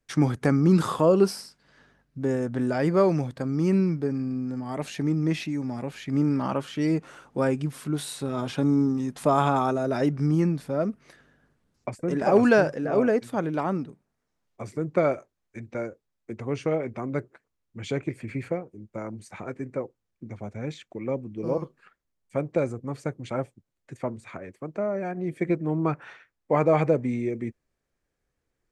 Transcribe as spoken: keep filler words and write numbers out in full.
مش مهتمين خالص ب- باللعيبه، ومهتمين بان معرفش مين مشي ومعرفش مين معرفش ايه، وهيجيب فلوس عشان يدفعها على لعيب مين، فاهم؟ اصل انت اصل الاولى انت الاولى يدفع للي عنده. اصل انت انت انت كل شويه انت عندك مشاكل في فيفا، انت مستحقات انت ما دفعتهاش كلها بالدولار، اه. فانت ذات نفسك مش عارف تدفع مستحقات، فانت يعني فكره ان هم واحده واحده بي